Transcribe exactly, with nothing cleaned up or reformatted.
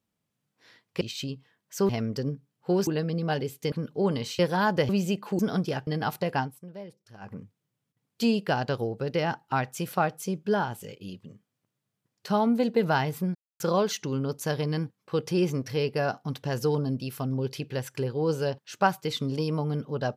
So Hemden, Hose, Minimalistinnen ohne Sch gerade wie sie Kusen und Jacken auf der ganzen Welt tragen. Die Garderobe der artsy-fartsy Blase eben. Tom will beweisen, dass Rollstuhlnutzerinnen, Prothesenträger und Personen, die von multipler Sklerose, spastischen Lähmungen oder